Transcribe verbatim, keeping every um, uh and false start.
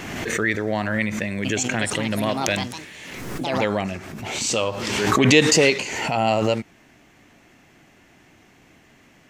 for either one or anything. We just kind of cleaned them up and they're running. So we did take uh, the